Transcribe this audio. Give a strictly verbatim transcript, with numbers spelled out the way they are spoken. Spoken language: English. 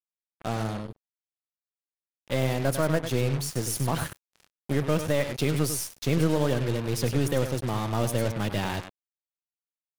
Um, and that's where I met James. His mom. We were both there. James was James was a little younger than me, so he was there with his mom. I was there with my dad.